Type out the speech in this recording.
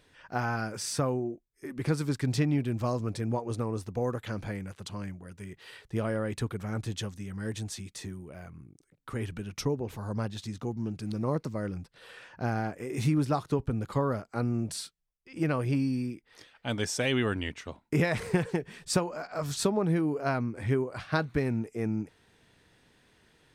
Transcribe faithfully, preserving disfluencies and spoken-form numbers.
Uh, so because of his continued involvement in what was known as the Border Campaign at the time, where the, the I R A took advantage of the emergency to um, create a bit of trouble for Her Majesty's government in the north of Ireland, uh, he was locked up in the Curragh, and you know he and they say we were neutral. Yeah, so uh, of someone who um, who had been in